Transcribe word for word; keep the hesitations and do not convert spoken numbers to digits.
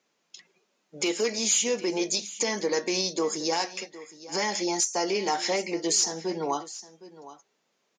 Des religieux bénédictins de l'abbaye d'Aurillac vinrent y installer la règle de saint Benoît.